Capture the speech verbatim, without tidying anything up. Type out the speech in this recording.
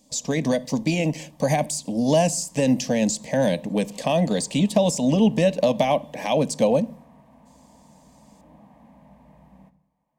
Straight Rep, for being perhaps less than transparent with Congress. Can you tell us a little bit about how it's going?